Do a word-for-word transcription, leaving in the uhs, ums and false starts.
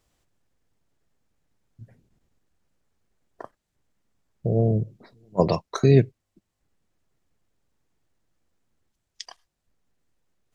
오, 궁금하다. 그게,